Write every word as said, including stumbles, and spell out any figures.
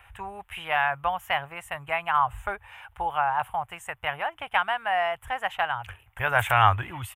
tout, puis un bon service, une gang en feu pour euh, affronter cette période qui est quand même euh, très achalandée. Très achalandée aussi.